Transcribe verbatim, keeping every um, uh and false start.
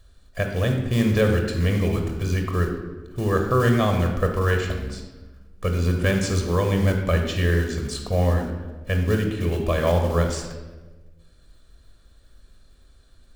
At length he endeavored to mingle with the busy group, who were hurrying on their preparations, but his advances were only met by jeers and scorn, and ridiculed by all the rest.